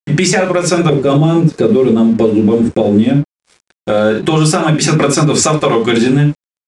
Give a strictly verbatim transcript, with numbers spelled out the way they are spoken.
пятьдесят процентов команд, которые нам по зубам вполне. То же самое пятьдесят процентов со второй корзины.